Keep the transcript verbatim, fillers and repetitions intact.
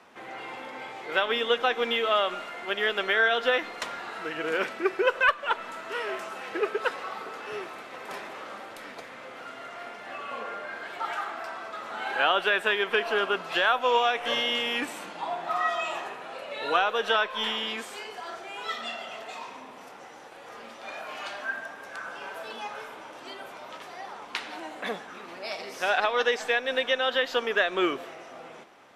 Is that what you look like when you um when you're in the mirror, L J? Look at it. L J taking a picture of the Jabberwockies. Wabba-jockeys. How are they standing again, L J? Show me that move.